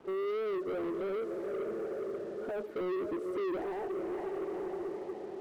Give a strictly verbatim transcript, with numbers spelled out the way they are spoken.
Hopefully you can see that.